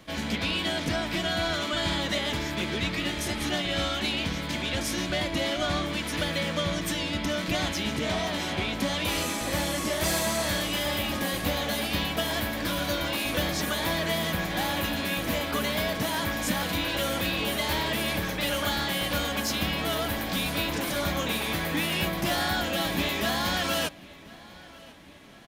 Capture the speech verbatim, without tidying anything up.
君のところまで巡り来る季節のように君の全てをいつまでもずっと感じていたい。あなたがいたから今この居場所まで歩いてこれた。先の見えない目の前の道を君と共に行っただけが